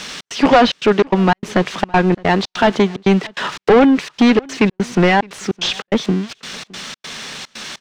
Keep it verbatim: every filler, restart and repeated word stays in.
Jurastudium, Mindset-Fragen, Lernstrategien und vieles, vieles mehr zu sprechen.